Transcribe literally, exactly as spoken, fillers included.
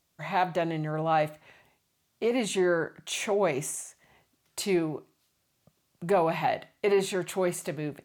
or have done in your life, it is your choice to go ahead. It is your choice to move.